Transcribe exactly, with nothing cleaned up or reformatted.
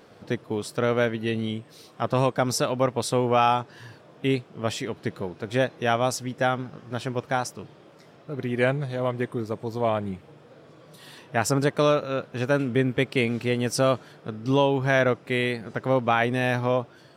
optiku, strojové vidění a toho, kam se obor posouvá i vaší optikou. Takže já vás vítám v našem podcastu. Dobrý den, já vám děkuji za pozvání. Já jsem řekl, že ten bin picking je něco dlouhé roky takového bájného,